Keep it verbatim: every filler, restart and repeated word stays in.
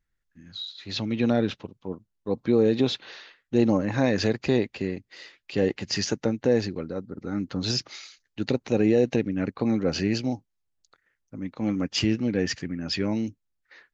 es- si son millonarios por, por propio de ellos, de no deja de ser que, que, que, hay- que exista tanta desigualdad, ¿verdad? Entonces, yo trataría de terminar con el racismo, también con el machismo y la discriminación,